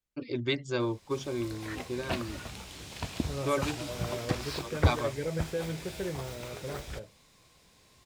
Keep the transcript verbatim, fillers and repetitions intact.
البيتزا والكشري وكده ال- لا بتوع صح، البيت آه، والدتي بتعمل جعفر. جربت تعمل كشري ما طلعش حلو.